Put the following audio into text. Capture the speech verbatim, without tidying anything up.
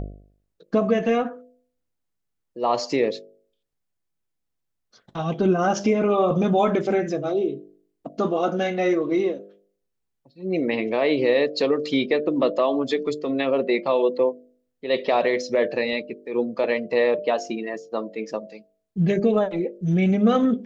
कब गए थे आप? Last year. हाँ तो लास्ट ईयर और अब में बहुत डिफरेंस है भाई। अब तो बहुत महंगाई हो गई है। अरे नहीं, महंगाई है, चलो ठीक है, तुम बताओ मुझे कुछ, तुमने अगर देखा हो तो, कि लाइक क्या रेट्स बैठ रहे हैं, कितने रूम का रेंट है और क्या सीन है, समथिंग समथिंग। देखो भाई, मिनिमम